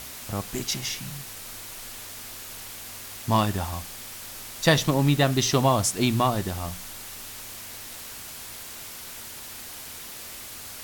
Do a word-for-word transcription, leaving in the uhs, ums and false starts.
را بچشیم. مائده ها. چشم امیدم به شماست ای مائده ها.